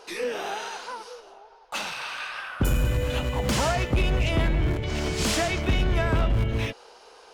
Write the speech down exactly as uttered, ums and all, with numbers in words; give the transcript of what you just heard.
I'm breaking in, shaping up.